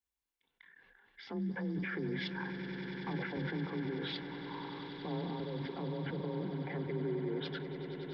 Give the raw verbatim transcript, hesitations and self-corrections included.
Some paint trees are for chemical use, while others are washable and can be reused.